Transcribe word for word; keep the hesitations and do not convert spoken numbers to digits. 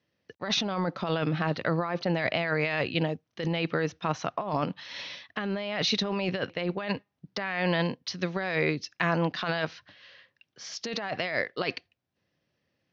Russian armored column had arrived in their area, you know, the neighbors pass it on. And they actually told me that they went down and to the road and kind of stood out there, like